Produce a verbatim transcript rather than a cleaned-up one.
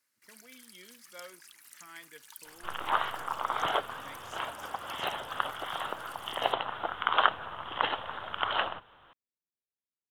Can we use those kind of tools to make sense of